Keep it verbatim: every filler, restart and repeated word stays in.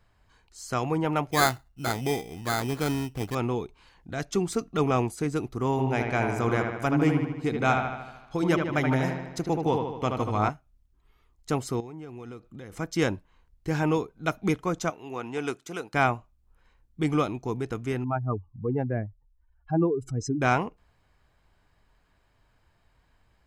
sáu mươi lăm năm qua, Đảng bộ và nhân dân thành phố Hà Nội đã chung sức đồng lòng xây dựng thủ đô ngày càng giàu đẹp, văn minh, hiện đại, hội nhập mạnh mẽ trong công cuộc toàn cầu hóa. Trong số nhiều nguồn lực để phát triển, thì Hà Nội đặc biệt coi trọng nguồn nhân lực chất lượng cao. Bình luận của biên tập viên Mai Hồng với nhan đề Hà Nội phải xứng đáng.